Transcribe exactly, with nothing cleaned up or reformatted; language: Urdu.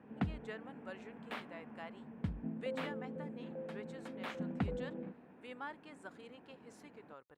یہ جرمن ورژن کی ہدایت کاری وجیا مہتا نے رچز نیشنل تھیٹر ویمار کے ذخیرے کے حصے کے طور پر